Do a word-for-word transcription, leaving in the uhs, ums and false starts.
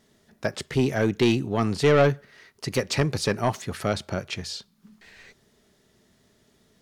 That's P O D ten to get ten percent off your first purchase.